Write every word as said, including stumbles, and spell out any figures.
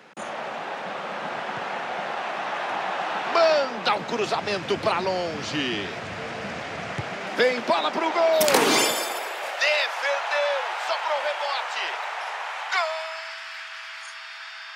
Manda um cruzamento para longe. Vem bola pro gol. Defendeu, sobrou o rebote.